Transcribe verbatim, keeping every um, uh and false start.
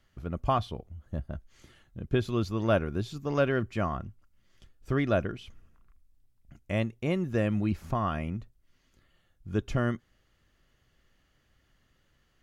of an apostle. An epistle is the letter. This is the letter of John. Three letters. And in them we find the term